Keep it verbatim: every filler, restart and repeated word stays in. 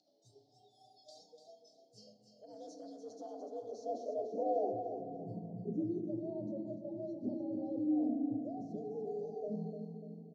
It's time for another session of prayer. If you need the Lord to make a way, come on right now. Yes, He will.